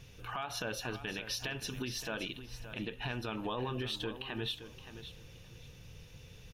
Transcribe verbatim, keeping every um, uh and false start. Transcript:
The process has been extensively studied and depends on well-understood chemistry.